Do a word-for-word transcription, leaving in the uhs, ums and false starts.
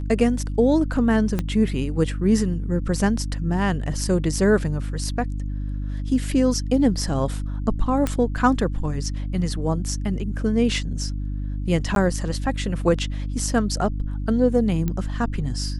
Against all the commands of duty which reason represents to man as so deserving of respect, he feels in himself a powerful counterpoise in his wants and inclinations, the entire satisfaction of which he sums up under the name of happiness.